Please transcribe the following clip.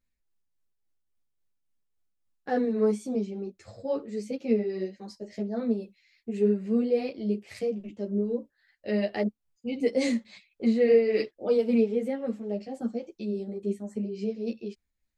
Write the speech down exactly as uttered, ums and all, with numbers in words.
Ah mais moi aussi, mais j'aimais trop je sais que enfin c'est pas très bien, mais je volais les craies du tableau, heu, à l'habitude. Je on il y avait les réserves au fond de la classe en fait et on était censés les gérer et